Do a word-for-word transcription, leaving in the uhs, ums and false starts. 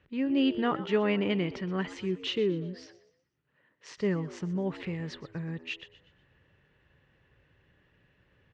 You need not join in it unless you choose. Still, some more fears were urged.